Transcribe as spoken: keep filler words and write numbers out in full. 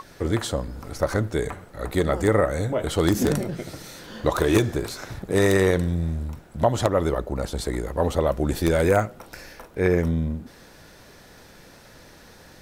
Los Dixon, esta gente, aquí en la Tierra, ¿eh? Bueno. Eso dicen los creyentes. Eh, vamos a hablar de vacunas enseguida, vamos a la publicidad ya. Eh,